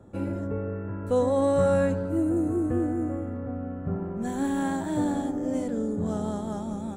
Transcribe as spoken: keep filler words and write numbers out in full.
For you, my little one.